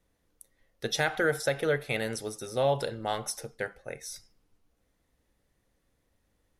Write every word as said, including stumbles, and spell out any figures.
The chapter of secular canons was dissolved and monks took their place.